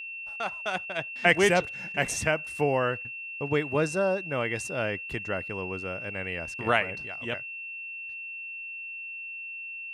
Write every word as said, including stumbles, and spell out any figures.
except Which, except for oh, wait, was uh no, I guess uh, Kid Dracula was uh, an N E S game, right? right? Yeah. Okay. Yep.